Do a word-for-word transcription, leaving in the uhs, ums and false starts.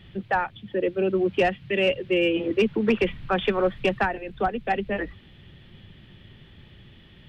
ci sarebbero dovuti essere dei, dei tubi che facevano sfiatare eventuali perdite